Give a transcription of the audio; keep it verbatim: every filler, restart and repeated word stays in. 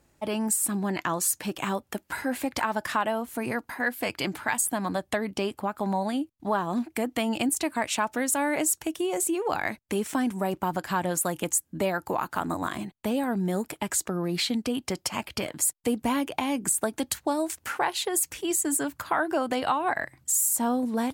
Letting someone else pick out the perfect avocado for your perfect impress them on the third date guacamole? Well, good thing Instacart shoppers are as picky as you are. They find ripe avocados like it's their guac on the line. They are milk expiration date detectives. They bag eggs like the twelve precious pieces of cargo they are. So let